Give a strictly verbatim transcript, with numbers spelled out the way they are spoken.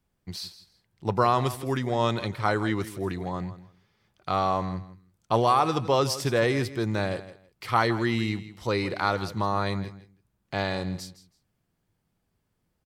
LeBron with forty-one and Kyrie with forty-one. Um, a lot of the buzz today has been that Kyrie played out of his mind and